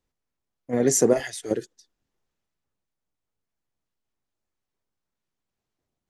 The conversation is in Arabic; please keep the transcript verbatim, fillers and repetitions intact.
انا لسه باحث وعرفت.